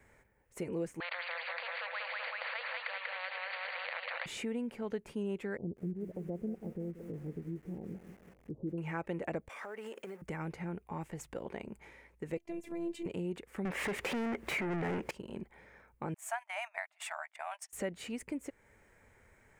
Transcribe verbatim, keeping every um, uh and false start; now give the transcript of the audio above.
Saint Louis shooting killed a teenager and injured eleven others over the weekend. The shooting happened at a party in a downtown office building. The victims range in age from fifteen to nineteen. On Sunday, Mayor Tishaura Jones said she's considering